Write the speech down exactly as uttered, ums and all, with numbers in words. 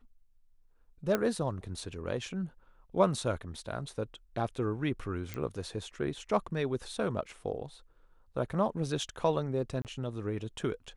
There is on consideration one circumstance that, after a reperusal of this history, struck me with so much force that I cannot resist calling the attention of the reader to it.